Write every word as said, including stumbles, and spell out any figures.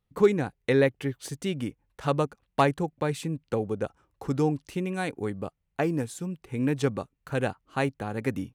ꯑꯩꯈꯣꯏꯅ ꯏꯂꯦꯛꯇ꯭ꯔꯤꯁꯤꯇꯤꯒꯤ ꯊꯕꯛ ꯄꯥꯏꯊꯣꯛ ꯄꯥꯏꯁꯤꯟ ꯇꯧꯕꯗ ꯈꯨꯗꯣꯡꯊꯤꯅꯤꯡꯉꯥꯏ ꯑꯣꯏꯕ ꯑꯩꯅ ꯁꯨꯝ ꯊꯦꯡꯅꯖꯕ ꯈꯔ ꯍꯥꯏ ꯇꯥꯔꯒꯗꯤ